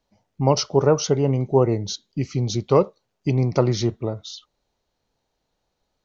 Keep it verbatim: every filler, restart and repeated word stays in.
Molts correus serien incoherents i, fins i tot, inintel·ligibles.